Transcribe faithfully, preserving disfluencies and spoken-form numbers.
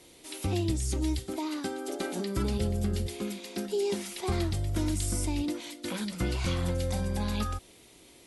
Face without a name, you felt the same, and we had the night.